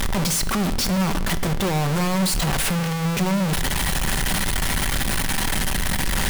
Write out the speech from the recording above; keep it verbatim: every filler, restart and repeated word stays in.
A discreet knock at the door roused her from her dream.